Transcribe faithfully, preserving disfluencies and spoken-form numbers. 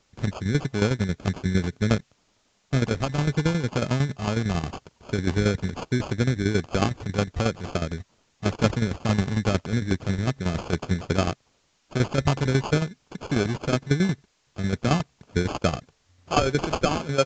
six years ago in a country of Guinness. And it had managed its own eye mask, so it deserves an exclusive interview with Johnson Drug Purchase Society. I've definitely found an in-depth interview coming up in our stay tuned for that. So step on today's show, it's the ladies' talk of the week. And with that, here's Don. Hi, this is Don,